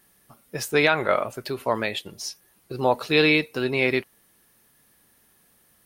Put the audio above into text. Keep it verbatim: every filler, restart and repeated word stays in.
is the younger of the two formations, with more clearly delineated